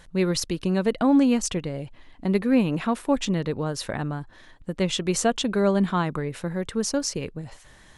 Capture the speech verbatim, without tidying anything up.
We were speaking of it only yesterday, and agreeing how fortunate it was for Emma that there should be such a girl in Highbury for her to associate with.